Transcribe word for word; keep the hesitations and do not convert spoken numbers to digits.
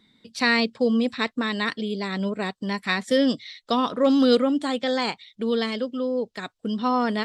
ชายภูมิพัฒน์มานะลีลานุรัตน์นะคะซึ่งก็ร่วมมือร่วมใจกันแหละดูแลลูกๆกับคุณพ่อนะ